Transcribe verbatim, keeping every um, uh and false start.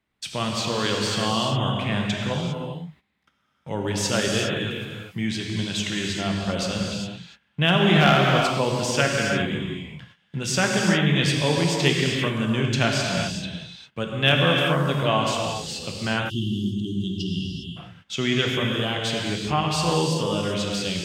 sponsorial psalm or canticle, or recite it if music ministry is not present. Now we have what's called the second reading. And the second reading is always taken from the New Testament, but never from the Gospels of Matthew, Luke, and John. So either from the Acts of the Apostles, the letters of Saint